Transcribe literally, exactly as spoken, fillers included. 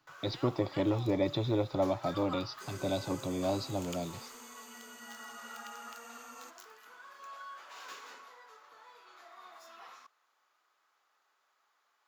Es proteger los derechos de los trabajadores ante las autoridades laborales.